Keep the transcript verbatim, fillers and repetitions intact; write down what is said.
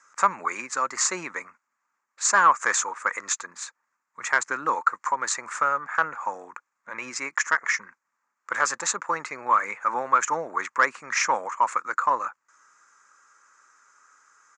Some weeds are deceiving. Sow thistle, for instance, which has the look of promising firm handhold and easy extraction, but has a disappointing way of almost always breaking short off at the collar.